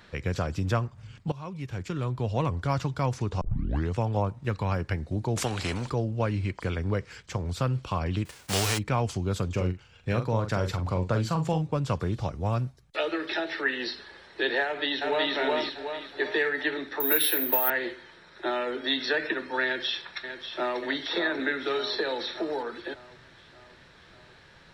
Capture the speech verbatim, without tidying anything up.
嚟嘅就係戰爭。麥考爾提出兩個可能加速交付台灣嘅方案，一個係評估高風險、高威脅嘅領域，重新排列武器交付嘅順序；另一個就係尋求第三方軍售俾台灣。